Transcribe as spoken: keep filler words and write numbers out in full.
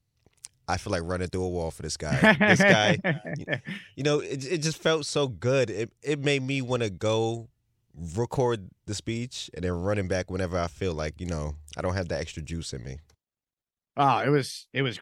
I feel like running through a wall for this guy. This guy, you know, it it just felt so good. It it made me want to go record the speech and then running back whenever I feel like, you know, I don't have the extra juice in me. Oh, it was it was